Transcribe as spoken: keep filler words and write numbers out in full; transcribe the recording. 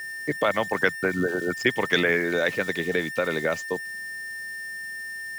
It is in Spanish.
Sí, pa, ¿no? Porque te- le- sí, porque le, hay gente que quiere evitar el gasto.